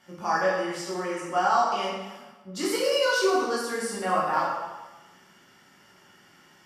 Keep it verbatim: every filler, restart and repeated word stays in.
part of your story as well. And just anything else you want the listeners to know about